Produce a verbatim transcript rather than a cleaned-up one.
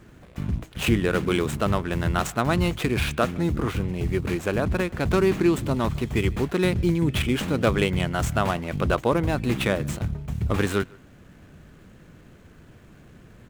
Чиллеры были установлены на основание через штатные пружинные виброизоляторы, которые при установке перепутали и не учли, что давление на основание под опорами отличается. В результате